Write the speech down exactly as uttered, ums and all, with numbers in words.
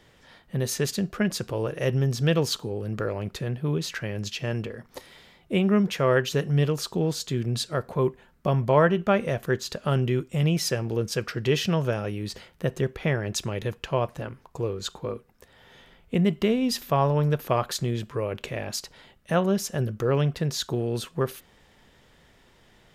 an assistant principal at Edmonds Middle School in Burlington who is transgender. Ingram charged that middle school students are, quote, bombarded by efforts to undo any semblance of traditional values that their parents might have taught them, close quote. In the days following the Fox News broadcast, Ellis and the Burlington schools were